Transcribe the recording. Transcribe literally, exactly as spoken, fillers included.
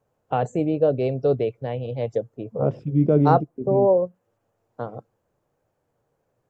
RCB का game तो देखना ही है जब भी हो। आरसीबी का गेम आप तो तो हाँ